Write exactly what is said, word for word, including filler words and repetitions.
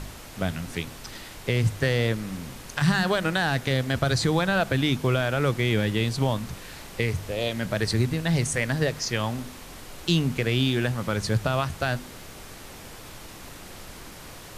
Bueno, en fin. Este, ajá, bueno, nada, que me pareció buena la película, era lo que iba, James Bond. Este, me pareció que tiene unas escenas de acción increíbles, me pareció está bastante